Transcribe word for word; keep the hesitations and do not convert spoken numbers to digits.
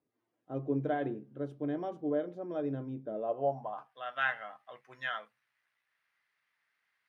Al contrari, responem als governs amb la dinamita, la bomba, la daga, el punyal.